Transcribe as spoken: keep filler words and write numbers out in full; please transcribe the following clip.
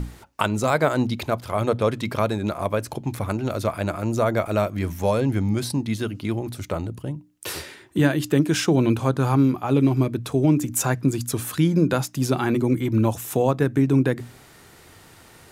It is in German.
Ansage an die knapp dreihundert Leute, die gerade in den Arbeitsgruppen verhandeln, also eine Ansage aller, wir wollen, wir müssen diese Regierung zustande bringen? Ja, ich denke schon. Und heute haben alle nochmal betont, sie zeigten sich zufrieden, dass diese Einigung eben noch vor der Bildung der